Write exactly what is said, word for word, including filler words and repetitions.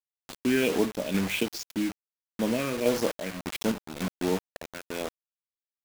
Höhe unter einem Schiffstyp normalerweise einen bestimmten Entwurf einer der